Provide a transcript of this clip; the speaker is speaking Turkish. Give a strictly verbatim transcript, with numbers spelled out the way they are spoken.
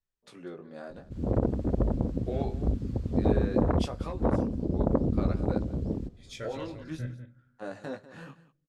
hatırlıyorum yani. O e, çakal mı bu karakter? Hiç Onun bir